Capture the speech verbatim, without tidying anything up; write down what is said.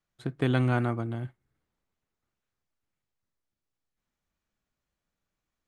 से तेलंगाना बना है।